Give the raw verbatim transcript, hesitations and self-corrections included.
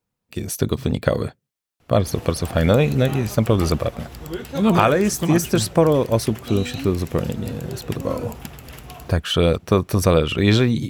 jakie z tego wynikały. Bardzo, bardzo fajne. No i, no i jest naprawdę zabawne. No dobra, ale jest, jest też sporo osób, którym się to zupełnie nie spodobało. Także to, to zależy. Jeżeli